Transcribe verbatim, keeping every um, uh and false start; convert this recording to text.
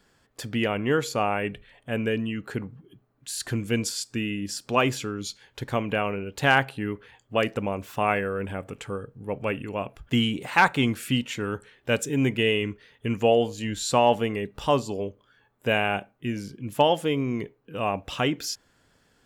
to be on your side, and then you could convince the splicers to come down and attack you, light them on fire, and have the turret light you up. The hacking feature that's in the game involves you solving a puzzle that is involving uh, pipes.